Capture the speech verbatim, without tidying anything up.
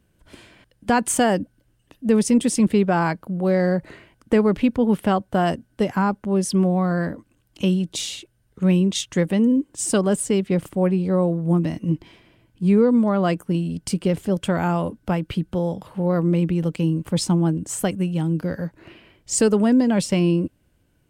That said, there was interesting feedback where there were people who felt that the app was more age range driven. So let's say if you're a forty-year-old woman, you're more likely to get filtered out by people who are maybe looking for someone slightly younger. So the women are saying